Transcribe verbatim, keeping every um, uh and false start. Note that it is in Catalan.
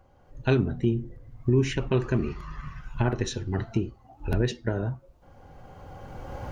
Al matí, pluja pel camí; arc de Sant Martí, a la vesprada.